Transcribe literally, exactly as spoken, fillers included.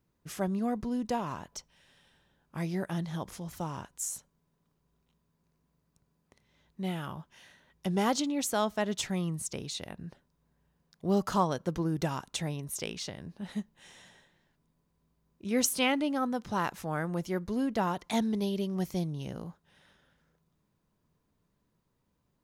from your blue dot are your unhelpful thoughts. Now, imagine yourself at a train station. We'll call it the Blue Dot train station. You're standing on the platform with your blue dot emanating within you.